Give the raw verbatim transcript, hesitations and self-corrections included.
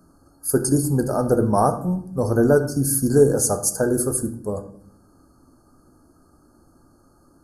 verglichen mit anderen Marken noch relativ viele Ersatzteile verfügbar.